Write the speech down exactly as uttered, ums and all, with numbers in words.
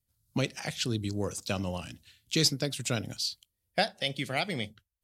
might actually be worth down the line. Jason, thanks for joining us. Yeah, thank you for having me.